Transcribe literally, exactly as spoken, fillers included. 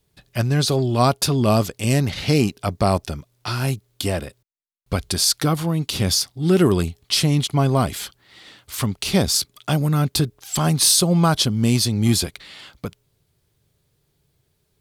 And there's a lot to love and hate about them. I get it. But discovering Kiss literally changed my life. From Kiss, I went on to find so much amazing music, but